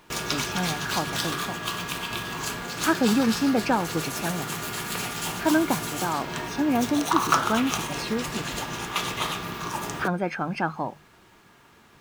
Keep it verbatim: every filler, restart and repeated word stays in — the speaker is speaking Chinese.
李羌然靠在背后，他很用心地照顾着羌然，他能感觉到羌然跟自己的关系在修复着。躺在床上后，